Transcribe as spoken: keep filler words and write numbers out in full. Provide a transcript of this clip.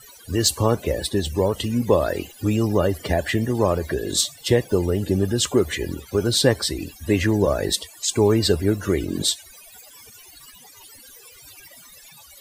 This podcast is brought to you by Real Life Captioned Eroticas. Check the link in the description for the sexy, visualized stories of your dreams.